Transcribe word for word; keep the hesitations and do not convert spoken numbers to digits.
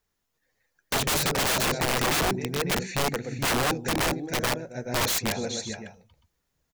Això s'anomena continent fi per fi o continent per edat glacial.